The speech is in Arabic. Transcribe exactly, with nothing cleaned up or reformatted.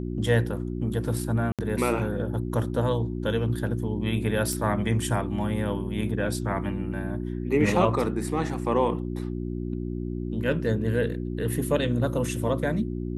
جاتا جاتا سان اندرياس، مالها؟ آه، هكرتها وتقريبا خليته بيجري اسرع، بيمشي على المية ويجري اسرع من آه، دي من مش هاكر، القطر. دي اسمها شفرات. بجد يعني غ- في فرق بين الهاكر والشفرات يعني؟